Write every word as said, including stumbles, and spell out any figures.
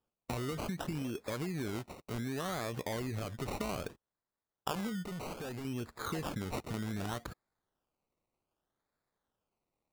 I listen to you every year and love all you have to say. I have been struggling with Christmas coming up.